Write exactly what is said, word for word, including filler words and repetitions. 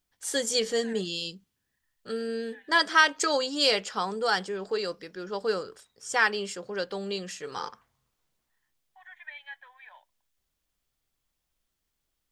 四季分明。嗯，那它昼夜长短就是会有，比比如说会有夏令时或者冬令时吗？